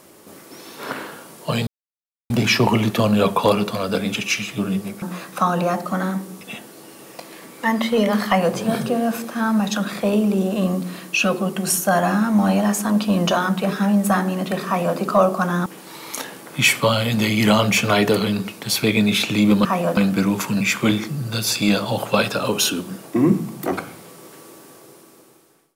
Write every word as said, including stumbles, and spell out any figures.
آینده شغلیتان یا کارتان در اینجا چجوری میبینید؟ فعالیت کنم. من توی ایران خیاطی یاد گرفتم و چون خیلی این شغل رو دوست دارم مایل هستم که اینجا هم توی همین زمینه توی خیاطی کار کنم. Ich war in der Iran-Schneiderin, deswegen ich liebe meinen Beruf und ich will das hier auch weiter ausüben. Mhm. Okay.